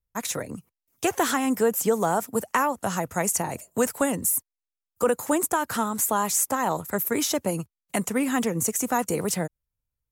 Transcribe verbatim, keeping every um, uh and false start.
manufacturing. Get the high-end goods you'll love without the high price tag with Quince. Go to quince dot com slash style for free shipping and three sixty-five day return.